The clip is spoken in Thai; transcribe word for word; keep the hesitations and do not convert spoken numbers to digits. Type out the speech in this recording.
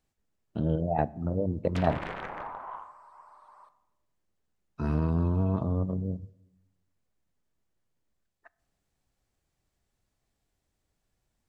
เออแบบมาเล่นเป็นแบบอ๋อเออ